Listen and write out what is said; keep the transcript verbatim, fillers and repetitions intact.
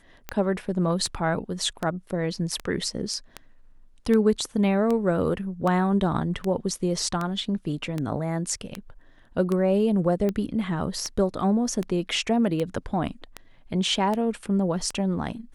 covered for the most part with scrub firs and spruces, through which the narrow road wound on to what was the astonishing feature in the landscape, a gray and weather-beaten house built almost at the extremity of the point, and shadowed from the western light